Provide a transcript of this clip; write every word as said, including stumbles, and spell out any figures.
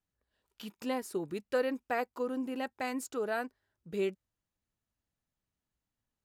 कितले सोबीत तरेन पॅक करून दिलें पेन स्टोरान भेट